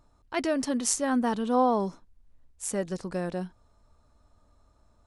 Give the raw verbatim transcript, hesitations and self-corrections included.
I don't understand that at all, said little Gerda.